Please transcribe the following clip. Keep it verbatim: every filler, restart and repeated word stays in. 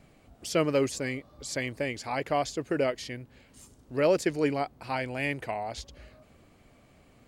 some of those thing, same things, high cost of production, relatively high land cost,